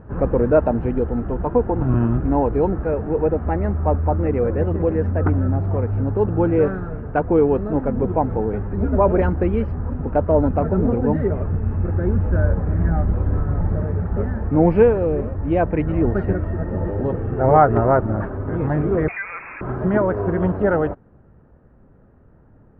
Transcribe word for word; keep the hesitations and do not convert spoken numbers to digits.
который, да, там же идет, он такой конус, mm-hmm. ну вот, и он в, в этот момент под, подныривает. Этот более стабильный на скорости, но тот более mm-hmm. такой вот, ну, как бы памповый. Ну, два варианта есть, покатал на таком, на другом. Но уже я определился. Вот. Да ладно, ладно. Мы смело экспериментировать.